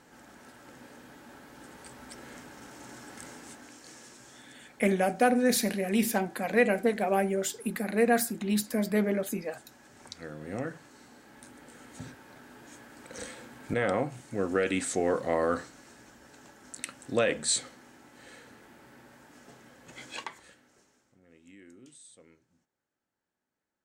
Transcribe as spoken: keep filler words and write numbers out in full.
En la tarde se realizan carreras de caballos y carreras ciclistas de velocidad. There we are. Now we're ready for our legs.